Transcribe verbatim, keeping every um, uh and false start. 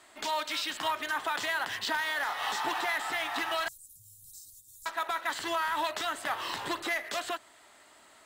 Igual de X nove na favela, já era, porque é sem ignorância. Acabar com a sua arrogância, porque eu sou